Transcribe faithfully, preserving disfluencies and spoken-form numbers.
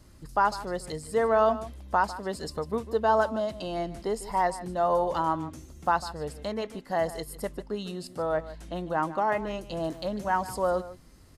phosphorus is zero. Phosphorus is for root development, and this has no um, phosphorus in it because it's typically used for in-ground gardening, and in-ground soil